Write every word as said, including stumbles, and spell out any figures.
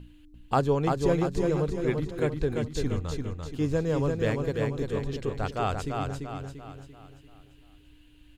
আজ অনেক জায়গা থেকে আমার ক্রেডিট কার্ডটা নিচ্ছিল না, কে জানে আমার ব্যাংক অ্যাকাউন্টে যথেষ্ট টাকা আছে কিনা।